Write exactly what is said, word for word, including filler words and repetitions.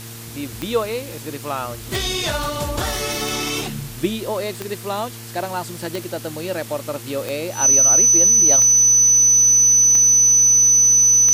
di V O A Executive Lounge. V O A Executive Lounge. Sekarang langsung saja kita temui reporter V O A Aryono Arifin yang